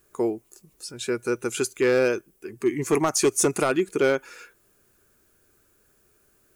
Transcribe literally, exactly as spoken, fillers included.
Cool. W sensie te, te wszystkie jakby informacje od centrali, które